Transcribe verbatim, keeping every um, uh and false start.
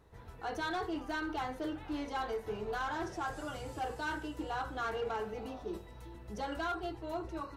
अचानक exam cancel किए जाने से नाराज छात्रों ने सरकार के खिलाफ नारेबाजी भी की। जलगांव के कोर्ट चौक